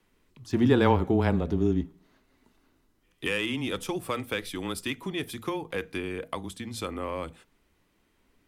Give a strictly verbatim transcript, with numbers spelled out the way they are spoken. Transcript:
Sevilla laver gode handler, det ved vi. Jeg er enig, og to fun facts, Jonas. Det er ikke kun i F C K, at uh, Augustinsson og